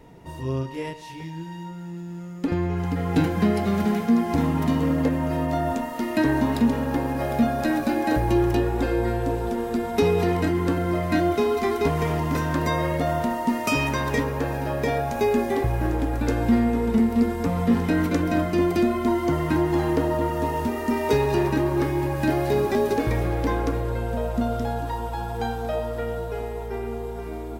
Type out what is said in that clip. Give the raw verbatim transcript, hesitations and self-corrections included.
forget you.